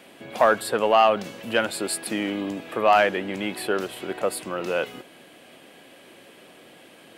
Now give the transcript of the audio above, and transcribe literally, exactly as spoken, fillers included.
parts have allowed Genesis to provide a unique service for the customer that